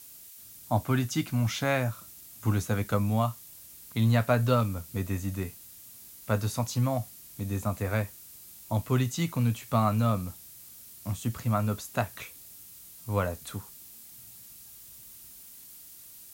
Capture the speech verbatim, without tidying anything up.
En politique, mon cher, vous le savez comme moi, il n'y a pas d'hommes, mais des idées. Pas de sentiments, mais des intérêts. En politique, on ne tue pas un homme, on supprime un obstacle. Voilà tout.